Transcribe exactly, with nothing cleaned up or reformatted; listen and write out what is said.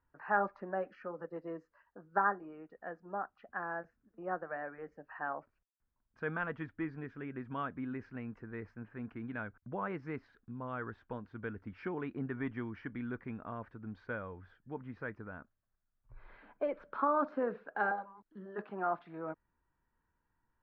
of health to make sure that it is valued as much as the other areas of health. So managers, business leaders might be listening to this and thinking, you know, why is this my responsibility? Surely individuals should be looking after themselves. What would you say to that? It's part of um, looking after your